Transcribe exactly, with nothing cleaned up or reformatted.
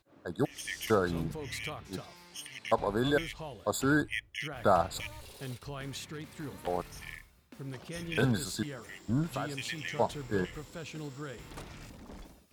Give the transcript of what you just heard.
regioner i et op og vælge og søge, der er for From the canyon of the Sierra, G M C trucks are built professional grade.